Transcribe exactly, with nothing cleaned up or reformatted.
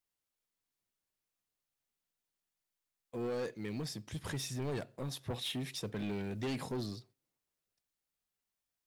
Ouais, mais moi, c'est plus précisément, il y a un sportif qui s'appelle euh, Derrick Rose.